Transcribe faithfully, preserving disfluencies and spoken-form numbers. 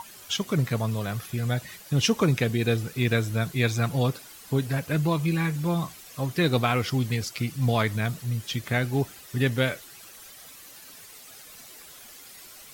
sokkal inkább a Nolan filmek, én sokkal inkább érez, érezdem, érzem ott, hogy de hát ebben a világban, ahol tényleg a város úgy néz ki majdnem, mint Chicago, hogy ebbe